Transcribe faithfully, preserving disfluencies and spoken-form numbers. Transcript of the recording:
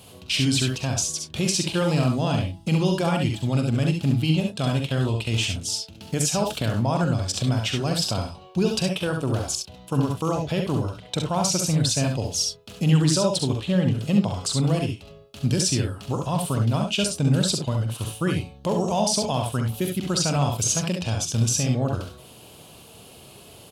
Choose your tests, pay securely online, and we'll guide you to one of the many convenient Dynacare locations. It's healthcare modernized to match your lifestyle. We'll take care of the rest, from referral paperwork to processing your samples, and your results will appear in your inbox when ready. This year, we're offering not just the nurse appointment for free, but we're also offering fifty percent off a second test in the same order.